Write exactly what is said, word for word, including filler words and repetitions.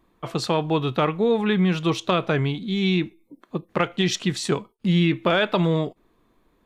свободы торговли между штатами и вот практически все. И поэтому